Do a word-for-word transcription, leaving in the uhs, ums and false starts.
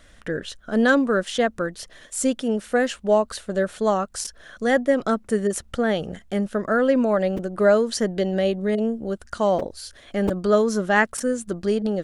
A number of shepherds, seeking fresh walks for their flocks, led them up to this plain, and from early morning the groves had been made ring with calls, and the blows of axes, the bleating of